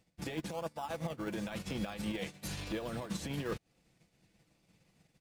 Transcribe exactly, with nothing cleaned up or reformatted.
Daytona five hundred in nineteen ninety-eight. Dale Earnhardt Senior